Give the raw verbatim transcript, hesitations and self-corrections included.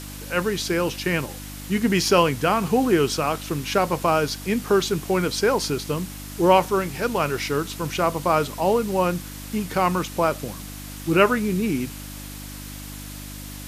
to every sales channel. You could be selling Don Julio socks from Shopify's in-person point-of-sale system or offering headliner shirts from Shopify's all-in-one e-commerce platform. Whatever you need,